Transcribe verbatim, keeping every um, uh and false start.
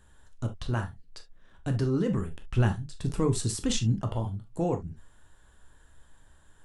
A plant. A deliberate plant to throw suspicion upon Gordon.